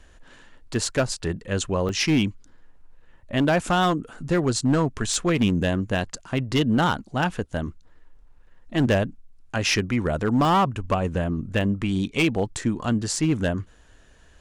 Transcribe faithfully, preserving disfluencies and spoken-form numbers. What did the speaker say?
disgusted as well as she, and I found there was no persuading them that I did not laugh at them, and that I should be rather mobbed by them than be able to undeceive them.